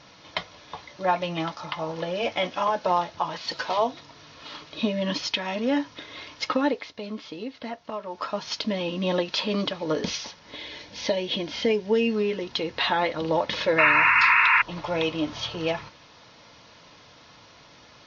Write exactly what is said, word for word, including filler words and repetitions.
rubbing alcohol there, and I buy Isocol here in Australia. It's quite expensive. That bottle cost me nearly ten dollars. So you can see we really do pay a lot for our ingredients here.